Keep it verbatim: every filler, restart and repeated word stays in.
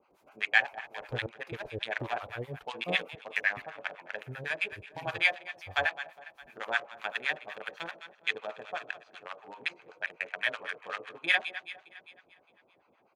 Negara representativa dialogar con dinero, porque tenemos que pagar con material para probar material a otra persona que te puede hacer falta. Si lo va como un vicio, para intercambiarlo por el color que tú quieras,